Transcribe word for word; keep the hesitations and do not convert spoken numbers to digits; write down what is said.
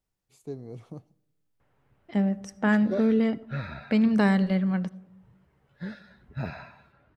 İstemiyorum. Evet, ben böyle benim de hayallerim arasında.